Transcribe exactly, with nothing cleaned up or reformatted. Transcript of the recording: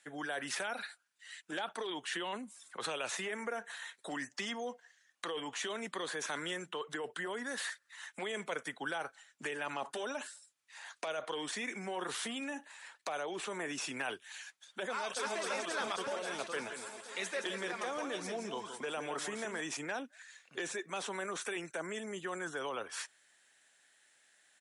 regularizar la producción, o sea, la siembra, cultivo, producción y procesamiento de opioides, muy en particular de la amapola, para producir morfina para uso medicinal. Déjame ah, darte o sea, es de la amapola, vale la pena. Es de, el mercado en el mundo de la morfina medicinal es más o menos treinta mil millones de dólares.